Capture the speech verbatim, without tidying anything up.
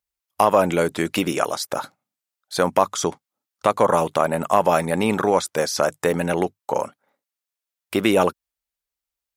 Avain löytyy kivijalasta. Se on paksu, takorautainen avain ja niin ruosteessa, ettei mene lukkoon. Kivijalka